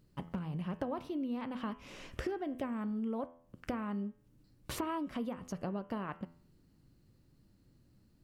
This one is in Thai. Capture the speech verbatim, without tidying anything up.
ไปนะคะแต่ว่าทีเนี้ยนะคะเพื่อเป็นการลดการสร้างขยะจากอวกาศ